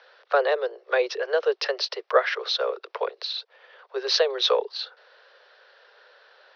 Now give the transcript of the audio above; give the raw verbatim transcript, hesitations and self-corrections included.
Van Emmen made another tentative brush or so at the points, with the same results.